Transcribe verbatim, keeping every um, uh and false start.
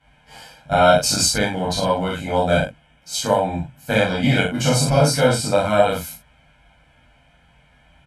uh, to spend more time working on that strong family unit, which I suppose goes to the heart of